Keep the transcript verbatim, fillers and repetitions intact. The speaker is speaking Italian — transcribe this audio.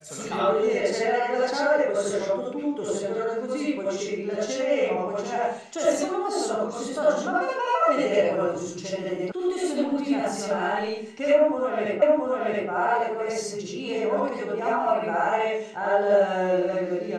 Sì, no, c'era il glaciale, poi si è sciolto tutto, si è tornato così, poi c'è il glacemo, poi c'è... Cioè, secondo me sono così storici, ma vai a vedere quello che succede dentro. Tutte queste multinazionali che rompono le, rompono le palle con l'E S G e noi che dobbiamo arrivare al,